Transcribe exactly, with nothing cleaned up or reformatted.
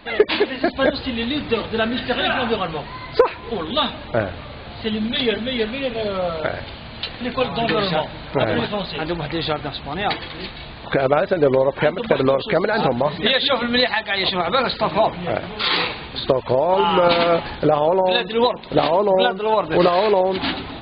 Les Espagnols, c'est les leaders de la Méditerranée et de l'environnement. صح والله c'est les meilleurs meilleurs meilleurs l'école d'environnement عندهم واحد لي جاردان اسبانيا بعد عندهم الاوروب كامل كامل الاوروب كامل عندهم هي شوف المليحه كاع شوف عبالك ستوكهولم ستوكهولم لا هولندا لا هولندا ولا هولندا